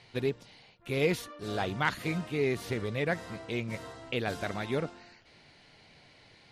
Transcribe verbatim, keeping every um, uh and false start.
que es la imagen que se venera en el altar mayor